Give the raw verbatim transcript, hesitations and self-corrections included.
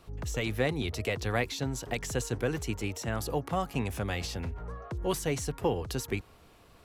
Say venue to get directions, accessibility details or parking information. Or say support to speak